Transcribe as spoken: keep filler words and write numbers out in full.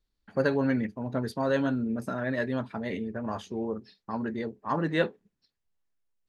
اخواتي اكبر مني، فهم كانوا بيسمعوا دايما مثلا اغاني قديمه لحماقي، تامر عاشور، عمرو دياب. عمرو دياب